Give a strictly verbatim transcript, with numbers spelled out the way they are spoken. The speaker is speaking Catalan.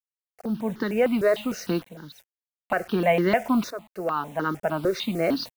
comportaria diversos segles, perquè la idea conceptual de l'emperador xinès